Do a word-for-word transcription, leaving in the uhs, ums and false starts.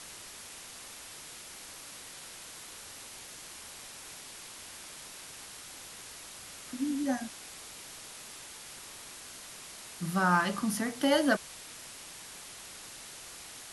Vai, com certeza.